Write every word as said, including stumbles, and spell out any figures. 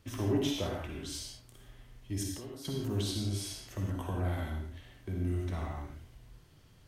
For witch doctors, he spoke some verses from the Quran, then moved on.